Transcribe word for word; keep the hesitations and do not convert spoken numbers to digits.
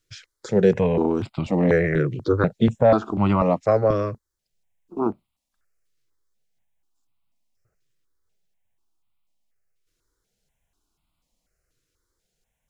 sobre todo esto, sobre los artistas, cómo llevan la fama. Mm.